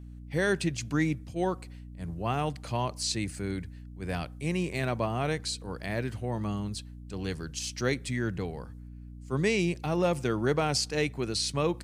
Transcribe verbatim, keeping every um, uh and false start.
heritage breed pork, and wild-caught seafood without any antibiotics or added hormones, delivered straight to your door. For me, I love their ribeye steak with a smoked